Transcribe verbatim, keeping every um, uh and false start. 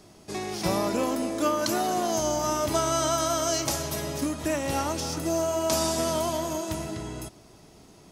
স্মরণ করো আমায়, ছুটে আসবো।